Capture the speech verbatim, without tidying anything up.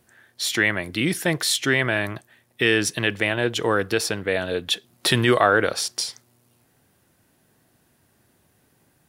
streaming. Do you think streaming is an advantage or a disadvantage to new artists?